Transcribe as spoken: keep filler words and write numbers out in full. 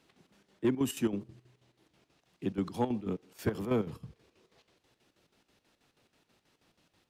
émotion et de grande ferveur.